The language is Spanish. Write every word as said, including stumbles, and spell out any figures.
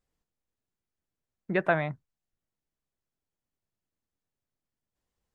Yo también.